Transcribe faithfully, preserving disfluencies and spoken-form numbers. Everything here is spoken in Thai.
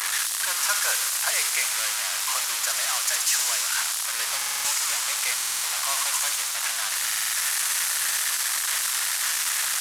คือถ้าเกิดพระเอกเก่งเลยเนี่ยคนดูจะไม่เอาใจช่วยอะครับมันเลยต้องพวกที่ยังไม่เก่งแล้วก็ค่อยๆเห็นพัฒนา